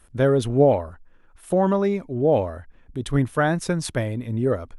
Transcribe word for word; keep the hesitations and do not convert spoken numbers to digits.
There is war, formally war, between France and Spain in Europe.